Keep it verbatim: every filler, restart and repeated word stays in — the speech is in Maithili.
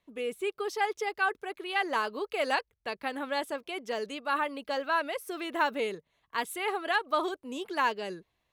बेसी कुशल चेकआउट प्रक्रिया लागू कयलक तखन हमरा सभकेँ जल्दी बाहर निकलबामे सुविधा भेल आ से हमरा बहुत नीक लागल।